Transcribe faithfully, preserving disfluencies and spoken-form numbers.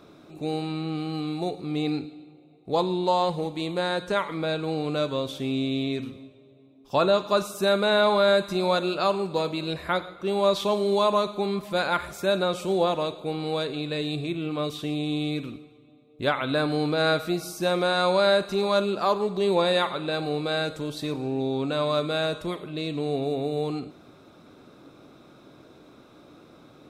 مؤمن والله بما تعملون بصير خلق السماوات والأرض بالحق وصوركم فأحسن صوركم وإليه المصير يعلم ما في السماوات والأرض ويعلم ما تسرون وما تعلنون